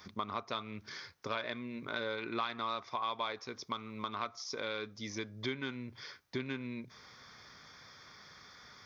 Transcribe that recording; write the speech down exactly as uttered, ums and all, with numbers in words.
Man hat dann drei M Liner verarbeitet, man, man hat äh, diese dünnen, dünnen